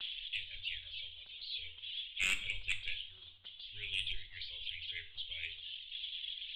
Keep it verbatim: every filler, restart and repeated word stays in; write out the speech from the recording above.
in at the N F L level. So I don't think that you're really doing yourself any favors by